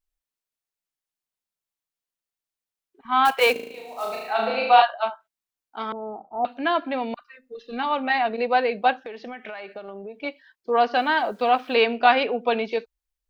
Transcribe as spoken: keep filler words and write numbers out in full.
हाँ देखती हूँ, अगली अगली बार अ, अ, आप ना अपनी मम्मा से भी पूछ लेना, और मैं अगली बार एक बार फिर से मैं ट्राई करूंगी कि थोड़ा सा ना, थोड़ा फ्लेम का ही ऊपर नीचे